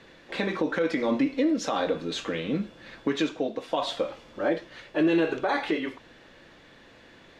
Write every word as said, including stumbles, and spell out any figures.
chemical coating on the inside of the screen, which is called the phosphor, right? And then at the back here, you've